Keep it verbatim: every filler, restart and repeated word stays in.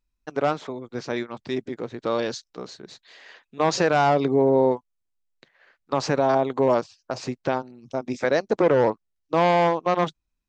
tendrán sus desayunos típicos y todo eso. Entonces, no será algo, no será algo as- así tan, tan diferente, pero no, no nos